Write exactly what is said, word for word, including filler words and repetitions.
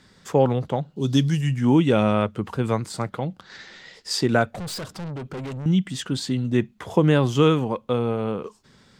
fort longtemps. Au début du duo, il y a à peu près vingt-cinq ans. C'est la concertante de Paganini, puisque c'est une des premières œuvres euh,